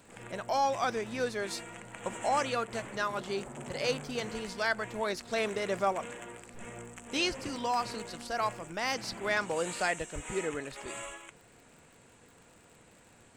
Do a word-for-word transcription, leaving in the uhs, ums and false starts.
and all other users of audio technology that A T and T's laboratories claim they developed. These two lawsuits have set off a mad scramble inside the computer industry.